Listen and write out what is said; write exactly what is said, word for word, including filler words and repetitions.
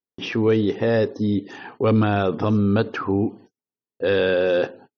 شويهات وما ضمته